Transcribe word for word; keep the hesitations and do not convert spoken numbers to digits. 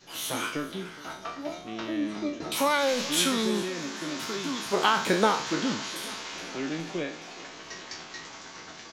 soft turkey. And trying to produce what I cannot produce. Put it in quick.